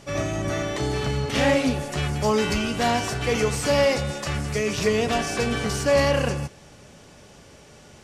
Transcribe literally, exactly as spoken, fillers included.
Hey, olvidas que yo sé que llevas en tu ser